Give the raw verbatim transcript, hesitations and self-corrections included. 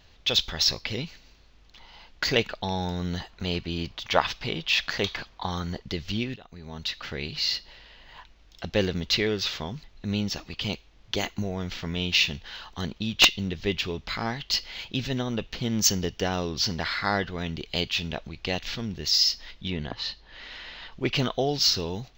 just press OK. Click on maybe the draft page, click on the view that we want to create a bill of materials from. It means that we can get more information on each individual part, even on the pins and the dowels and the hardware and the edging that we get from this unit. We can also